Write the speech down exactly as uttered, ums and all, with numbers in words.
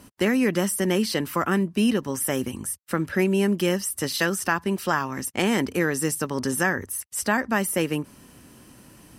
They're your destination for unbeatable savings, from premium gifts to show-stopping flowers and irresistible desserts. Start by saving